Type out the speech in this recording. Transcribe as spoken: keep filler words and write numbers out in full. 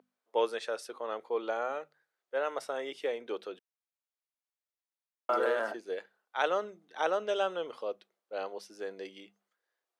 بازنشسته کنم کلا، برم مثلا یکی از این دوتا آره. چیزه الان الان دلم نمیخواد برم واسه زندگی،